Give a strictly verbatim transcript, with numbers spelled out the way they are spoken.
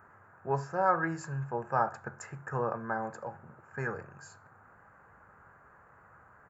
Was there a reason for that particular amount of feelings?